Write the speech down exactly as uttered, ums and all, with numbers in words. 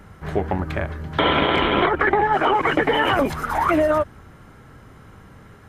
Cork on my cat.